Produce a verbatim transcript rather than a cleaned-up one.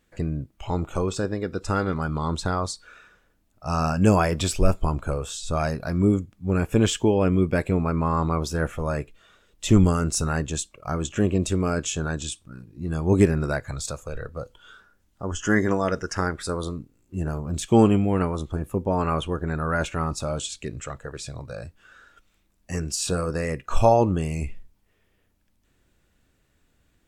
in Palm Coast, I think at the time, at my mom's house. Uh, no, I had just left Palm Coast. So I, I moved, when I finished school, I moved back in with my mom. I was there for like two months and I just, I was drinking too much and I just, you know, we'll get into that kind of stuff later, but I was drinking a lot at the time because I wasn't, you know, in school anymore and I wasn't playing football and I was working in a restaurant. So I was just getting drunk every single day. And so they had called me